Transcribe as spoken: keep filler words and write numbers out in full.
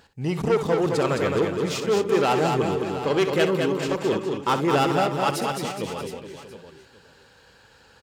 নিগূঢ় খবর জানা গেল কৃষ্ণ হতে রাধা হল, তবে কেন লোক সকল আগে রাধা পাছে কৃষ্ণ বলে?